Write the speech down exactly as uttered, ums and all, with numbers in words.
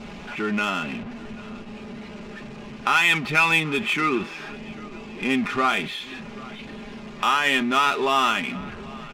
Chapter nine. I am telling the truth in Christ. I am not lying.